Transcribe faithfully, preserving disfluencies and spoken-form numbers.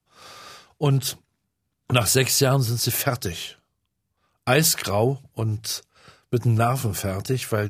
Und nach sechs Jahren sind sie fertig. Eisgrau und mit den Nerven fertig, weil